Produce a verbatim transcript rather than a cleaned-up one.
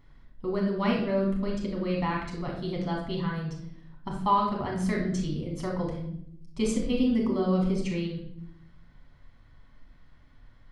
But when the white road pointed away back to what he had left behind, a fog of uncertainty encircled him, dissipating the glow of his dream.